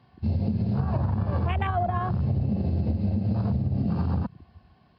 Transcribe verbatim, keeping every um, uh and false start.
Hey Laura!